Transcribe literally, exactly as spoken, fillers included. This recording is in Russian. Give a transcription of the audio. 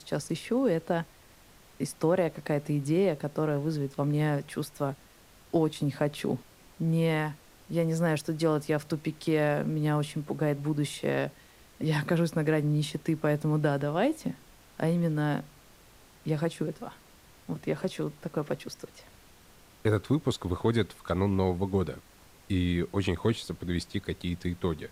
сейчас ищу, это история, какая-то идея, которая вызовет во мне чувство «очень хочу». Не «я не знаю, что делать, я в тупике, меня очень пугает будущее, я окажусь на грани нищеты, поэтому да, давайте», а именно «я хочу этого». Вот я хочу такое почувствовать. Этот выпуск выходит в канун Нового года, и очень хочется подвести какие-то итоги.